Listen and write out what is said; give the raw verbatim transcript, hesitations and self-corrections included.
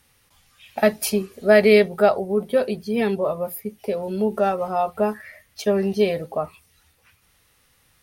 Ati “Harebwa uburyo igihembo abafite ubumuga bahabwa cyongerwa.